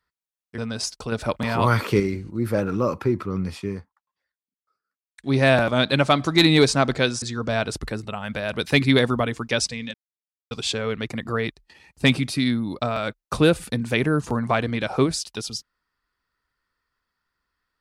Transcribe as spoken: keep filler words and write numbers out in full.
than this, Cliff. Help me out. Wacky. We've had a lot of people on this year. We have. And if I'm forgetting you, it's not because you're bad. It's because that I'm bad. But thank you, everybody, for guesting to the show and making it great. Thank you to uh, Cliff and Vader for inviting me to host. This was